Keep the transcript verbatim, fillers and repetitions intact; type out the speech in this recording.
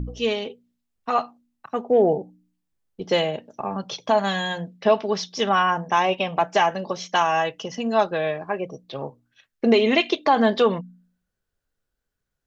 여기에 하, 하고 이제 어, 기타는 배워보고 싶지만 나에겐 맞지 않은 것이다 이렇게 생각을 하게 됐죠. 근데 일렉 기타는 좀